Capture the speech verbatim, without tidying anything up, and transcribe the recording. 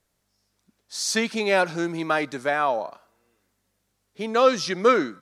seeking out whom he may devour. He knows your mood.